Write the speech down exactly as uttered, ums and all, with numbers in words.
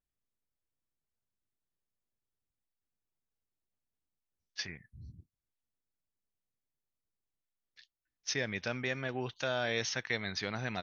Sí. Sí, a mí también me gusta esa que mencionas de